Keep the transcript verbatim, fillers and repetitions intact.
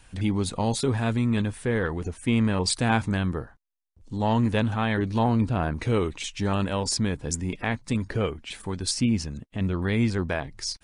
He was also having an affair with a female staff member. Long then hired longtime coach John L. Smith as the acting coach for the season, and the Razorbacks